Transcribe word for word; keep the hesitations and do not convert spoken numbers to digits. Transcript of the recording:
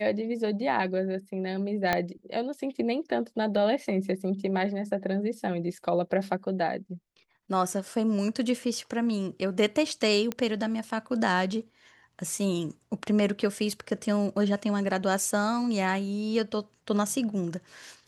o divisor de águas, assim, na amizade. Eu não senti nem tanto na adolescência, senti mais nessa transição de escola para faculdade. Nossa, foi muito difícil pra mim. Eu detestei o período da minha faculdade. Assim, o primeiro que eu fiz, porque eu tenho, eu já tenho uma graduação, e aí eu tô, tô na segunda.